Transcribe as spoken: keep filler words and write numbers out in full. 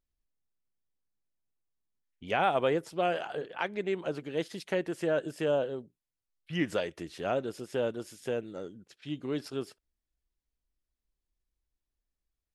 Ja, aber jetzt mal äh, angenehm, also Gerechtigkeit ist ja, ist ja äh, vielseitig, ja. Das ist ja, das ist ja ein, äh, viel größeres